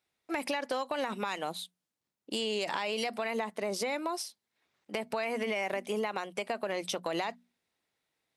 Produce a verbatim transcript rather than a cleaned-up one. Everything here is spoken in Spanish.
Mezclar todo con las manos y ahí le pones las tres yemas, después le derretís la manteca con el chocolate